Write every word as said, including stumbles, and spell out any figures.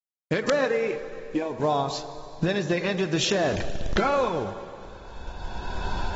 "Get ready!" yelled Ross. Then as they entered the shed, "Go!"